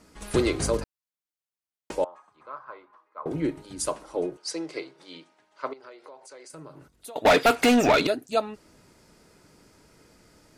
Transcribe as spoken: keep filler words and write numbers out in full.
歡迎收聽。而家係九月二十號星期二，下面係國際新聞。作為北京唯一陰